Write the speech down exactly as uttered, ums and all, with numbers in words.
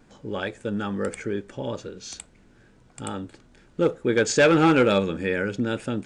like the number of true pauses. And look, we've got seven hundred of them here. Isn't that fantastic?